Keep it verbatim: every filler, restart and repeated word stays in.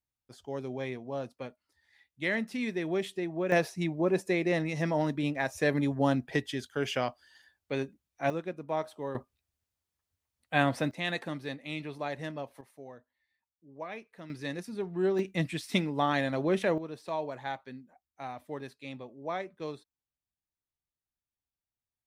the score the way it was. But guarantee you, they wish they would have. He would have stayed in. Him only being at seventy-one pitches, Kershaw. But I look at the box score. Um, Santana comes in. Angels light him up for four. White comes in. This is a really interesting line, and I wish I would have saw what happened uh, for this game. But White goes